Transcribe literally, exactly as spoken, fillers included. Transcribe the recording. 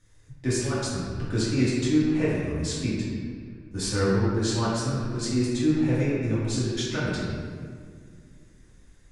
dislikes them because he is too heavy on his feet. The cerebral dislikes them because he is too heavy at the opposite extremity.